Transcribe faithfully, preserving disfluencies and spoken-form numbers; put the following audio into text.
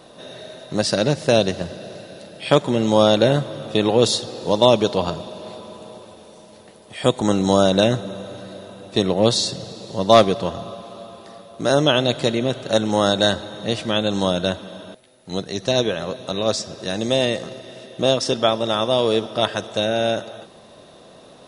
المسألة الثالثة: حكم الموالاة في الغسل وضابطها. حكم الموالاة في الغسل وضابطها. ما معنى كلمة الموالاة؟ إيش معنى الموالاة؟ يتابع الغسل، يعني ما ما يغسل بعض الأعضاء ويبقى حتى